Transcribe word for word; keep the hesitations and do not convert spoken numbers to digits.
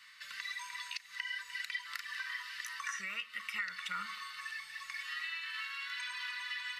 Create a character.